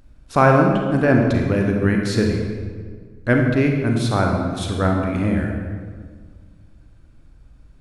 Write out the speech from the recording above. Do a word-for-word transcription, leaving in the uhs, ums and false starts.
Silent and empty lay the great city, empty and silent the surrounding air.